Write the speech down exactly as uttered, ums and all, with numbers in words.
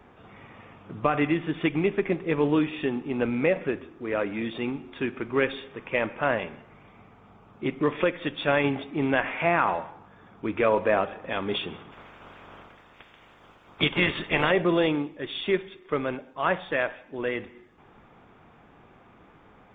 But it is a significant evolution in the method we are using to progress the campaign. It reflects a change in the how we go about our mission. It is enabling a shift from an I S A F-led